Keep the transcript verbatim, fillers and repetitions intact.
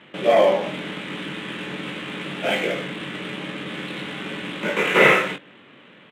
law. Thank you.